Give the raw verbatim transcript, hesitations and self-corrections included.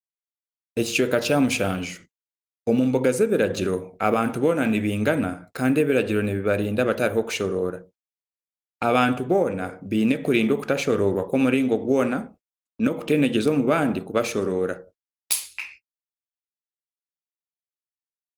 Ekicweka kya mushanju. Omu mbuga z'ebiragiro abantu boona nibingana kandi ebiragiro nibibarinda batariho kushorora. Abantu boona baine kurinda okutashororwa kw'omuringo gwona n'okuteenegyeza omu bandi kubashorora.